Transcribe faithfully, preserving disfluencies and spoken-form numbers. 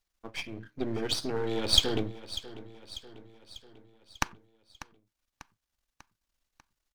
option. The mercenary assertive.